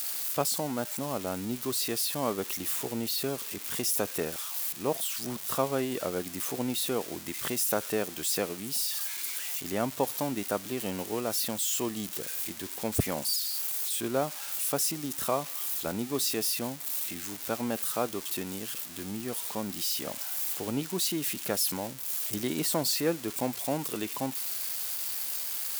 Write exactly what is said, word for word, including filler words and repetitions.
Passons maintenant à la négociation avec les fournisseurs et prestataires. Lorsque vous travaillez avec des fournisseurs ou des prestataires de services, il est important d'établir une relation solide et de confiance. Cela facilitera la négociation et vous permettra d'obtenir de meilleures conditions. Pour négocier efficacement, il est essentiel de comprendre les, con